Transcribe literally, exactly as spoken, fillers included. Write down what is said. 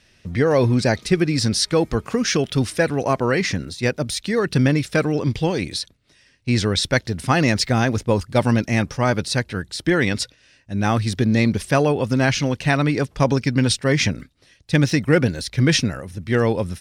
a bureau whose activities and scope are crucial to federal operations, yet obscure to many federal employees. He's a respected finance guy with both government and private sector experience, and now he's been named a Fellow of the National Academy of Public Administration. Timothy Gribbin is Commissioner of the Bureau of the